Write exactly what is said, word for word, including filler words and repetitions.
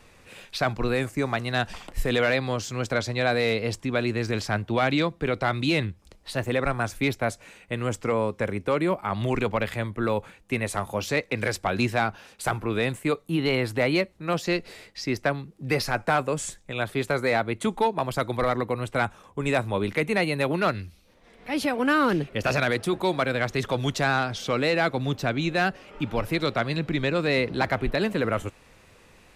San Prudencio. Mañana celebraremos Nuestra Señora de Estíbaliz desde el santuario, pero también se celebran más fiestas en nuestro territorio. Amurrio, por ejemplo, tiene San José, en Respaldiza San Prudencio, y desde ayer no sé si están desatados en las fiestas de Avechuco. Vamos a comprobarlo con nuestra unidad móvil. ¿Qué tiene allí en Egunon? Estás en Avechuco, un barrio de Gasteiz con mucha solera, con mucha vida, y por cierto, también el primero de la capital en celebrar sus